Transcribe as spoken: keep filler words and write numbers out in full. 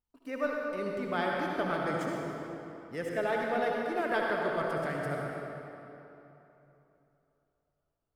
केवल एन्टिबायोटिक त माग्दैछु। यसका लागि मलाई किन डाक्टरको पर्चा चाहिन्छ?